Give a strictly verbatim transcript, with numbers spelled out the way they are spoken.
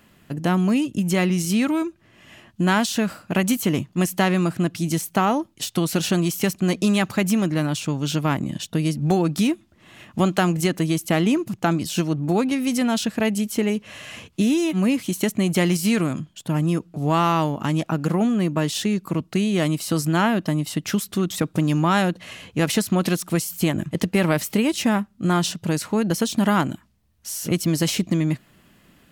когда мы идеализируем наших родителей. Мы ставим их на пьедестал, что совершенно естественно и необходимо для нашего выживания, что есть боги, вон там где-то есть Олимп, там живут боги в виде наших родителей, и мы их, естественно, идеализируем, что они вау, они огромные, большие, крутые, они все знают, они все чувствуют, все понимают и вообще смотрят сквозь стены. Это первая встреча наша происходит достаточно рано с этими защитными механизмами.